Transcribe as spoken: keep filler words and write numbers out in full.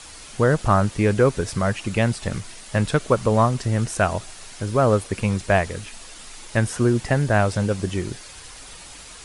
Whereupon Theodopus marched against him, and took what belonged to himself, as well as the king's baggage, and slew ten thousand of the Jews.